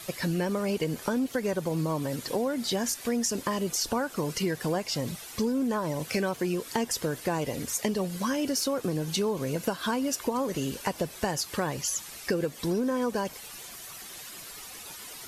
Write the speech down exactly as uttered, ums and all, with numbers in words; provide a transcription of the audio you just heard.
that commemorate an unforgettable moment or just bring some added sparkle to your collection, Blue Nile can offer you expert guidance and a wide assortment of jewelry of the highest quality at the best price. Go to Blue Nile dot com.